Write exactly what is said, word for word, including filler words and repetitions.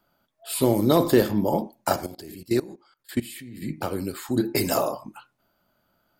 Son enterrement, à Montevideo, fut suivi par une foule énorme.